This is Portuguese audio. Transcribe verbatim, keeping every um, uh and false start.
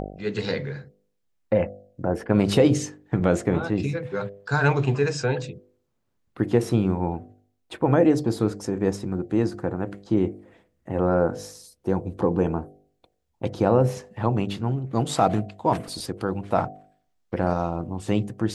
via de regra. É, basicamente é isso. Basicamente Ah, é que isso. legal. Caramba, que interessante. Porque assim, o... tipo, a maioria das pessoas que você vê acima do peso, cara, não é porque elas têm algum problema. É que elas realmente não, não sabem o que comem. Se você perguntar para noventa por cento